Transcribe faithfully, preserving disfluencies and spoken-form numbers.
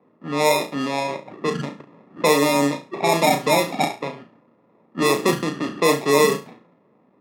more and more efficient. So when combat does happen, the efficiency is so great